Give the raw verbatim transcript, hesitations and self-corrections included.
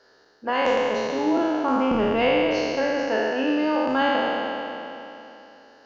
Nei it ferstjoeren fan dyn gegevens krijst er e-mail mei.